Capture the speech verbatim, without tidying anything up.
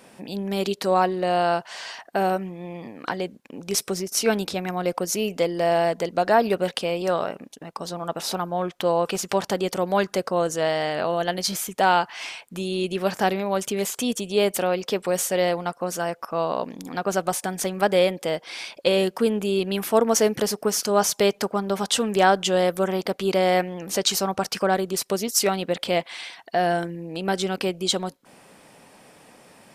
in merito al, ehm, alle disposizioni, chiamiamole così, del, del bagaglio, perché io ecco, sono una persona molto che si porta dietro molte cose, ho la necessità di, di portarmi molti vestiti dietro, il che può essere una cosa, ecco, una cosa abbastanza invadente, e quindi mi informo sempre su questo aspetto quando faccio un viaggio e vorrei capire mm, se ci sono particolari disposizioni, perché ehm, immagino che diciamo